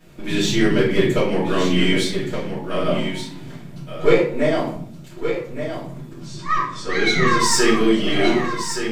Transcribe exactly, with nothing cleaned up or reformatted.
This year, maybe get a couple more grown ewes. Get a couple more grown uh, ewes. Uh, quick now, quick now. So this was a single ewe.